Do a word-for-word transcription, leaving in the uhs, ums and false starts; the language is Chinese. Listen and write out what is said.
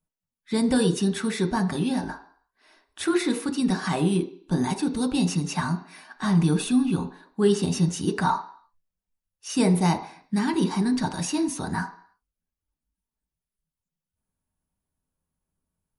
人都已经出事半个月了，出事附近的海域本来就多变性强，暗流汹涌，危险性极高。现在哪里还能找到线索呢？